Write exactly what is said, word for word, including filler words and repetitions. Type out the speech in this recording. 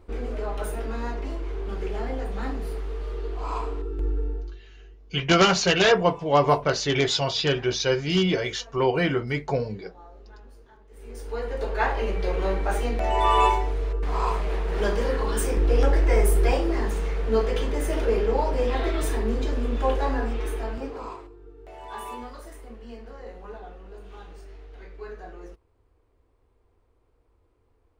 No te va a pasar nada a ti, no te laves las manos. Il devint célèbre pour avoir passé l'essentiel de sa vie à explorer le Mekong. Después de tocar el entorno del paciente. No te recojas el pelo que te despeinas. No te quites el reloj, déjate los anillos, no importa, nadie te está viendo. Así no nos estén viendo, debemos lavarnos las manos. Recuérdalo.